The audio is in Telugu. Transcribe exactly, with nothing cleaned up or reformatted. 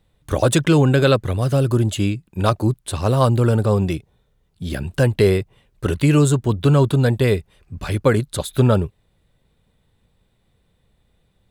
ప్రాజెక్ట్లో ఉండగల ప్రమాదాల గురించి నాకు చాలా ఆందోళనగా ఉంది. ఎంతంటే, ప్రతిరోజూ పొద్దున్న అవుతుందంటే భయపడి చస్తున్నాను.